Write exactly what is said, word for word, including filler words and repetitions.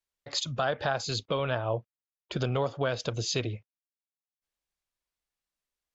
Next bypasses Bonao to the northwest of the city.